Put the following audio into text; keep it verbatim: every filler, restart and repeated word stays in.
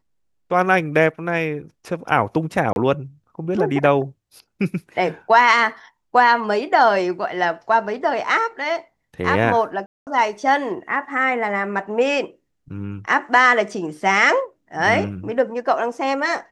Toàn ảnh đẹp này, chấm ảo tung chảo luôn, không biết là đi đâu. Để qua qua mấy đời, gọi là qua mấy đời áp đấy. Thế Áp à? một là kéo dài chân, áp hai là làm mặt mịn, Ừ. áp ba là chỉnh sáng. Đấy Ừ. mới được như cậu đang xem á.